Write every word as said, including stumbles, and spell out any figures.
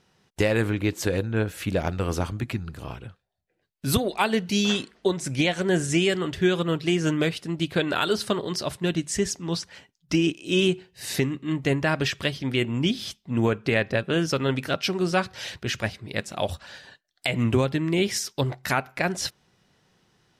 Daredevil geht zu Ende, viele andere Sachen beginnen gerade. So, alle, die uns gerne sehen und hören und lesen möchten, die können alles von uns auf nerdizismus punkt de finden, denn da besprechen wir nicht nur Daredevil, sondern wie gerade schon gesagt, besprechen wir jetzt auch Endor demnächst und gerade ganz